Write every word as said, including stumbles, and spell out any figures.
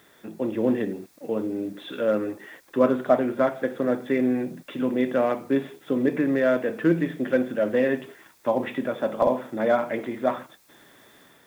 Union hin. Und ähm, du hattest gerade gesagt, sechshundertzehn Kilometer bis zum Mittelmeer, der tödlichsten Grenze der Welt. Warum steht das da drauf? Naja, eigentlich sagt